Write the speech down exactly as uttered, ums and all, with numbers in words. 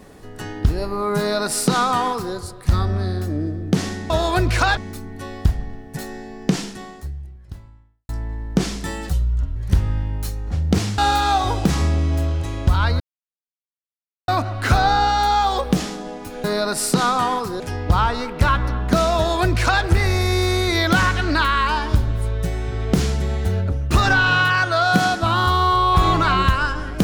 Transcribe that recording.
Never really saw this coming. Oh, and cut. Oh, why you so cold? Really saw this. Why you got to go and cut me like a knife? Put our love on ice.